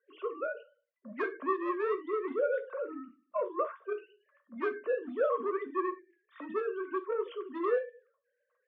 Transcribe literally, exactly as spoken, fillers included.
Sular gökleri ve yeri yaratan Allah'tır. Gökten yağmur indirip size rızık olsun diye